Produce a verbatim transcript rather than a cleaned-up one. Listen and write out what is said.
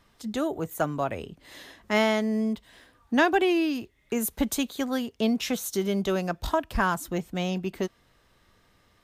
to do it with somebody. And nobody is particularly interested in doing a podcast with me because